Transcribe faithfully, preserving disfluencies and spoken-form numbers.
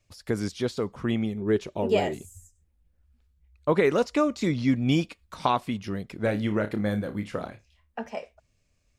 because it's just so creamy and rich already. Yes. Okay, let's go to unique coffee drink that you recommend that we try. Okay.